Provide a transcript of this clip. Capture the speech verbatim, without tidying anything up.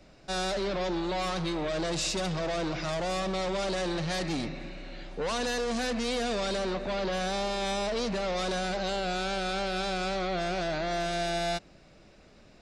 شعائر الله ولا الشهر الحرام ولا الهدي ولا الهدي ولا القلائد ولا